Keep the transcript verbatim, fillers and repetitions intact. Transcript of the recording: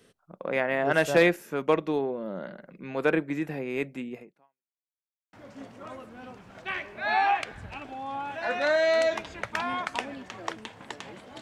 يعني انا بس شايف برضو مدرب جديد هيدي هي